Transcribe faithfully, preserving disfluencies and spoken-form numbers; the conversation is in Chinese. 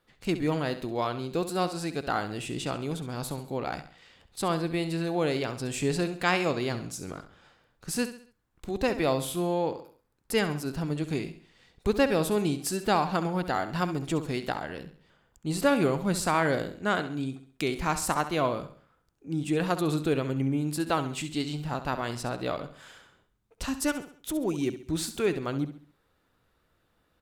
可以不用来读啊，你都知道这是一个打人的学校，你为什么还要送过来？送来这边就是为了养成学生该有的样子嘛。可是不代表说这样子他们就可以，不代表说你知道他们会打人，他们就可以打人。你知道有人会杀人，那你给他杀掉了，你觉得他做的是对的吗？你明明知道你去接近他，他把你杀掉了，他这样做也不是对的嘛？你